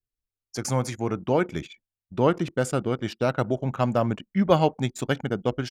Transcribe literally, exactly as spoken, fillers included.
sechsundneunzig wurde deutlich, deutlich besser, deutlich stärker. Bochum kam damit überhaupt nicht zurecht mit der Doppel